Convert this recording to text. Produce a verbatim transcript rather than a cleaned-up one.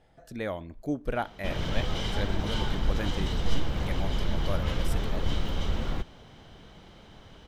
Leon Cupra R, sarebbe il modello più potente di tutti, che monta il motore dell'S tre.